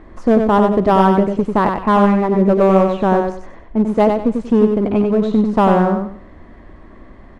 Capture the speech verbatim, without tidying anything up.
So thought of the dog as he sat cowering under the laurel shrubs, and set his teeth in anguish and sorrow.